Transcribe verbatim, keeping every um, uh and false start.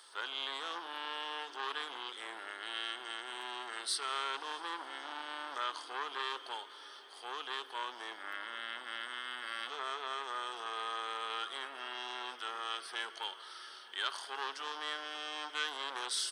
فلينظر الإنسان مما خلق خلق من ماء دافق يخرج من بين